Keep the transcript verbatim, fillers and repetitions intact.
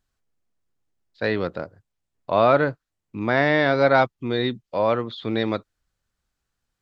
सही बता रहे। और मैं, अगर आप मेरी और सुने मत,